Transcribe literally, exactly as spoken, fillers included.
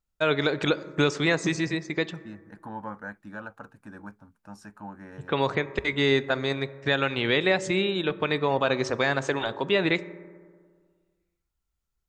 Claro, que lo, que lo, que lo subían, sí, sí, sí, sí, cacho. Sí, es como para practicar las partes que te cuestan. Entonces, como Es que como gente que también crea los niveles así y los pone como para que se puedan hacer una copia directa.